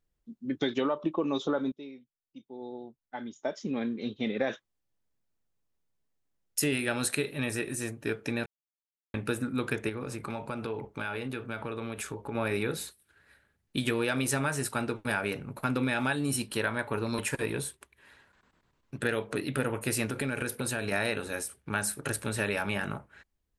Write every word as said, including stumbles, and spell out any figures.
Pues yo lo aplico no solamente tipo amistad, sino en, en general. Sí, digamos que en ese sentido tiene pues lo que te digo, así como cuando me va bien, yo me acuerdo mucho como de Dios y yo voy a misa más es cuando me va bien, cuando me va mal ni siquiera me acuerdo mucho de Dios, pero, pues, y- pero porque siento que no es responsabilidad de él, o sea, es más responsabilidad mía, ¿no?